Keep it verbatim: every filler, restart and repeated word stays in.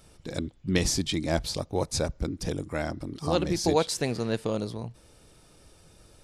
and messaging apps like WhatsApp and Telegram and A lot iMessage. of people watch things on their phone as well.